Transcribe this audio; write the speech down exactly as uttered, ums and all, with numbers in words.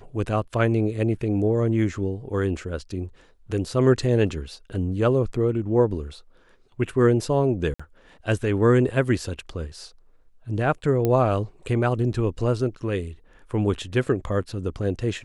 without finding anything more unusual or interesting than summer tanagers and yellow-throated warblers, which were in song there, as they were in every such place, and after a while came out into a pleasant glade, from which different parts of the plantation